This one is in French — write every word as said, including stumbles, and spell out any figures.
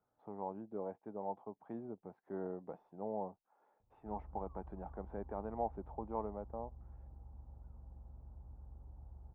aujourd'hui de rester dans l'entreprise parce que bah, sinon, euh, sinon je pourrais pas tenir comme ça éternellement. C'est trop dur le matin.